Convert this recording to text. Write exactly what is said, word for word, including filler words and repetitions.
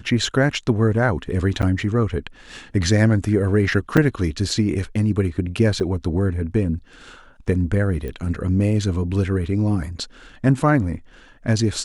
She scratched the word out every time she wrote it, examined the erasure critically to see if anybody could guess at what the word had been, then buried it under a maze of obliterating lines, and finally, as if